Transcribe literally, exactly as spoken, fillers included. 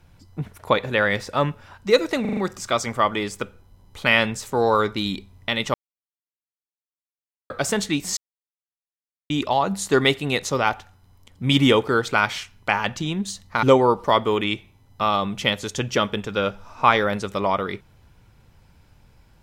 Quite hilarious. Um, the other thing worth discussing probably is the plans for the N H L. Essentially, the odds, they're making it so that mediocre slash bad teams have lower probability um, chances to jump into the higher ends of the lottery.